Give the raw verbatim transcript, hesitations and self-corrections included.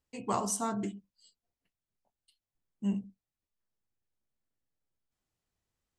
igual, sabe? Hum.